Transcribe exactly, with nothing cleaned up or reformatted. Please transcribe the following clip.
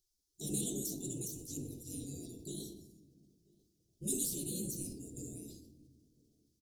ตอนนี้เรารู้สึกว่าเราไม่สำคัญกับใครเลยแล้วก็ไม่มีใครได้ยินเสียงเราเลย